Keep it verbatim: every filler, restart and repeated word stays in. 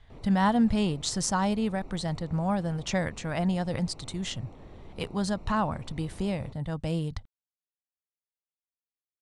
To Madame Page, society represented more than the church or any other institution. It was a power to be feared and obeyed.